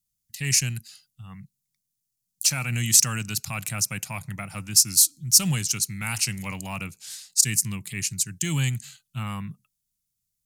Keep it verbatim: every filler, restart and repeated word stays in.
Um, Chad, I know you started this podcast by talking about how this is in some ways just matching what a lot of states and locations are doing. Um,